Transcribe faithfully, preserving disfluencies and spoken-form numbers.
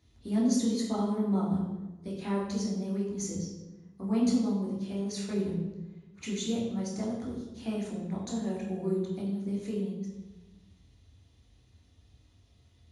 He understood his father and mother, their characters and their weaknesses, and went along with a careless freedom, which was yet most delicately careful not to hurt or wound any of their feelings.